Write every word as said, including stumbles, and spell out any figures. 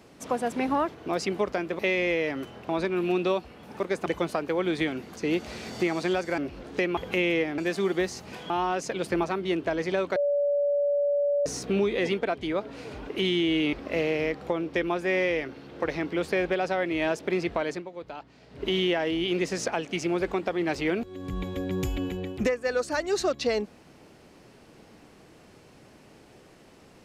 cosas mejor. No, es importante, eh, estamos en un mundo porque está de constante evolución, ¿sí? Digamos en las grandes temas, eh, grandes urbes, más los temas ambientales y la educación es, muy, es imperativa y eh, con temas de, por ejemplo, ustedes ven las avenidas principales en Bogotá y hay índices altísimos de contaminación. Desde los años ochenta,